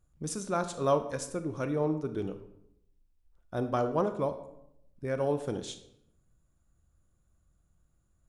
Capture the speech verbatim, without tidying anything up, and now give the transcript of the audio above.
Missus Latch allowed Esther to hurry on with the dinner, and by one o'clock they had all finished.